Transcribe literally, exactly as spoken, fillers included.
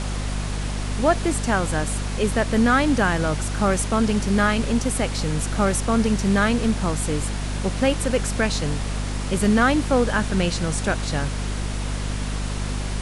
What this tells us is that the nine dialogues corresponding to nine intersections corresponding to nine impulses, or plates of expression, is a nine-fold affirmational structure.